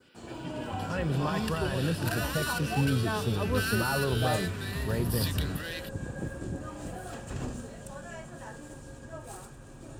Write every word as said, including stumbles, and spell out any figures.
My name is Mike Ryan, and this is the Texas music scene with my little buddy, Ray Benson.